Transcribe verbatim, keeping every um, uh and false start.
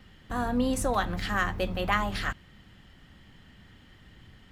เอ่อมีส่วนค่ะเป็นไปได้ค่ะ